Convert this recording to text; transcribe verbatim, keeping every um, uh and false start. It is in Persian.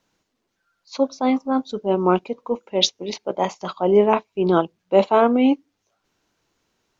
صبح زنگ زدم سوپرمارکت گفت پرسپولیس با دست خالی رفت فینال. بفرمایید